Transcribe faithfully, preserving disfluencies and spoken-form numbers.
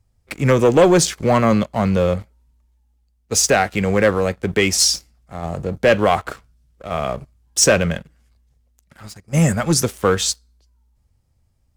you know, the lowest one on on the the stack, you know, whatever, like the base, uh, the bedrock uh, sediment. I was like, man, that was the first